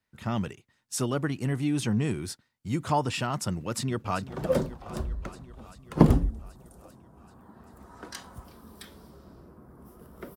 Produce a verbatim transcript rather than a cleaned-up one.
comedy, celebrity interviews, or news, you call the shots on what's in your pod.